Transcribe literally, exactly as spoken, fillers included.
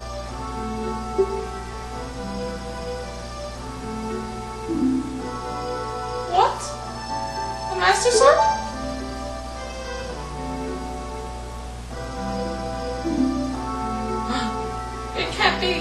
What? The Master Sword? It can't be.